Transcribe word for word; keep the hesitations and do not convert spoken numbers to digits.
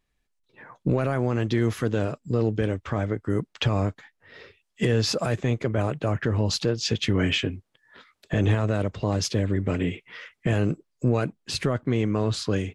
What I want to do for the little bit of private group talk is I think about Doctor Holstead's situation and how that applies to everybody. And what struck me mostly